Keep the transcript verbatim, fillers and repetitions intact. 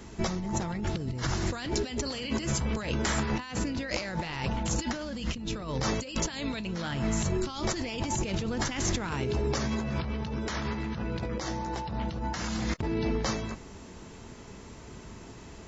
Components are included: front ventilated disc brakes, passenger airbag, stability control, daytime running lights. Call today to schedule a test drive.